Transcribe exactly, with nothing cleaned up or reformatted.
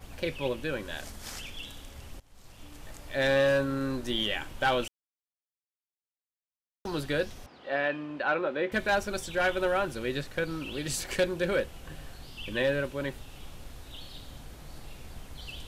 capable of doing that. And yeah, that was was good. And I don't know, they kept asking us to drive in the runs, and we just couldn't. We just couldn't do it. And they ended up winning.